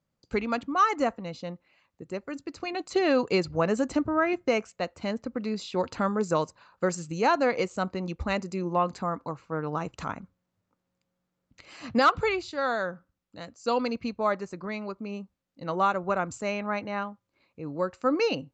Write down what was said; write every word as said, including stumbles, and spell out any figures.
Pretty much my definition. The difference between the two is one is a temporary fix that tends to produce short-term results versus the other is something you plan to do long-term or for a lifetime. Now, I'm pretty sure that so many people are disagreeing with me in a lot of what I'm saying right now. It worked for me.